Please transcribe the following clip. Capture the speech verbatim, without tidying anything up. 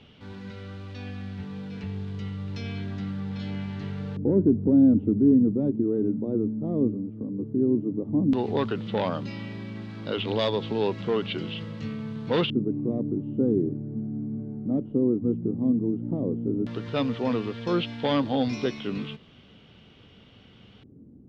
Orchid plants are being evacuated by the thousands from the fields of the Huntsville Orchid Farm as the lava flow approaches. Most of the crop is saved. Not so is Mister Hongo's house, as it becomes one of the first farm home victims